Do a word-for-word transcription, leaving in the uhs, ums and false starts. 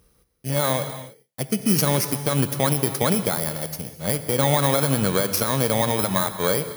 You know, I think he's almost become the twenty to twenty guy on that team, right? They don't want to let him in the red zone. They don't want to let him operate.